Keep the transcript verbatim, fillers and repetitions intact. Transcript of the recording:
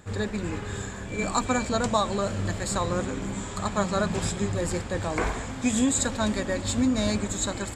bilmir. Aparatlara bağlı nəfəs alır, aparatlara qoşulu vəziyyətdə qalır. Gücünüz çatan qədər, kimin nəyə gücü çatırsa